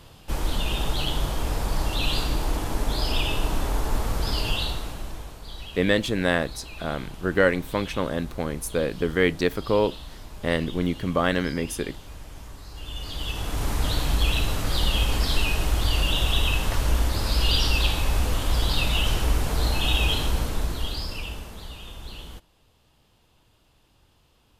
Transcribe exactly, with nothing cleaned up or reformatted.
They mentioned that um, regarding functional endpoints, that they're very difficult, and when you combine them, it makes it